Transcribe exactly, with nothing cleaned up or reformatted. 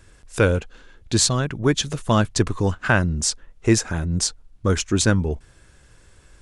Third, decide which of the five typical hands his hands most resemble.